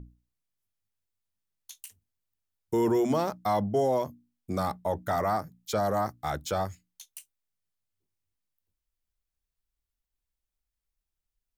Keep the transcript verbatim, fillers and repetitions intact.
Oroma abụọ na ọkara chara acha.